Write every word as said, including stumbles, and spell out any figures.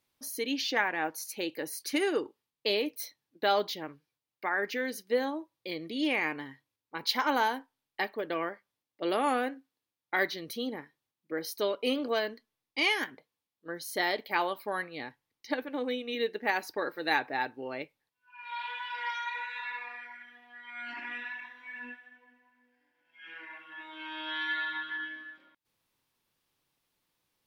city shoutouts take us to eight, Belgium, Bargersville, Indiana, Machala, Ecuador, Boulogne, Argentina, Bristol, England, and Merced, California. Definitely needed the passport for that bad boy.